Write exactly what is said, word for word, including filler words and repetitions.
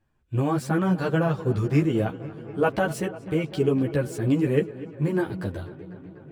ᱱᱚᱣᱟ ᱥᱟᱱᱟᱜᱟᱜᱲᱟ ᱦᱩᱫᱽᱦᱩᱫᱤ ᱨᱮᱭᱟᱜ ᱞᱟᱛᱟᱨ ᱥᱮᱫ ᱯᱮ ᱠᱤᱞᱳᱢᱤᱴᱟᱨ ᱥᱟᱸᱜᱤᱧ ᱨᱮ ᱢᱮᱱᱟᱜ ᱟᱠᱟᱫᱟ ᱾